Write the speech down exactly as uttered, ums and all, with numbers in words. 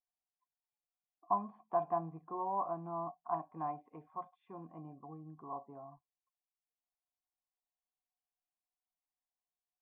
Ond darganfu glo yno a gwnaeth ei ffortiwn yn ei ddwyngloddio.